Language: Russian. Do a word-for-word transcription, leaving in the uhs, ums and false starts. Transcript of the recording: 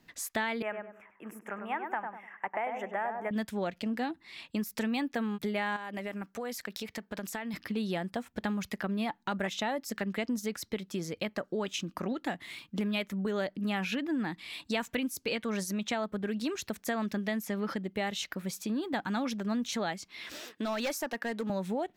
стали инструментом, опять же, да, для нетворкинга, инструментом для, наверное, поиска каких-то потенциальных клиентов, потому что ко мне обращаются конкретно за экспертизой. Это очень круто. Для меня это было неожиданно. Я, в принципе, это уже замечала по другим, что в целом тенденция выхода пиарщиков из тени, да, она уже давно началась. Но я всегда такая думала, вот,